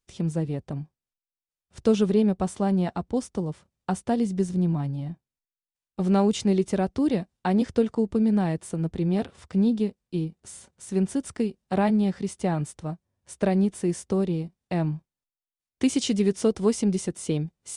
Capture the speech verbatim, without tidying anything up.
Ветхим Заветом. В то же время послания апостолов остались без внимания. В научной литературе о них только упоминается, например, в книге И. С. Свинцицкой «Раннее христианство», страница истории, М. тысяча девятьсот восемьдесят семь,